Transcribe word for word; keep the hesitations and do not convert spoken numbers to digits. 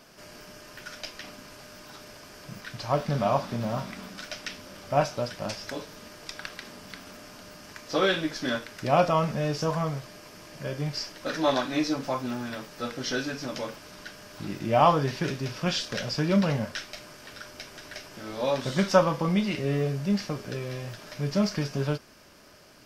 Jetzt halten wir auch, genau. Passt, passt, passt. Was? Jetzt habe ich nichts mehr. Ja, dann äh, Sachen, äh, Dings. Warte mal, Magnesiumfackel noch hin. Da verscheiße ich jetzt noch ein paar. Ja, aber die, die frisch, soll ich umbringen? Ja. Da gibt es aber bei mir die äh, Dings, äh, Munitionskisten.